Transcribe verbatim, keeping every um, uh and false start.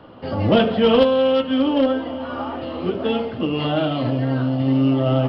what you're doing with the clown like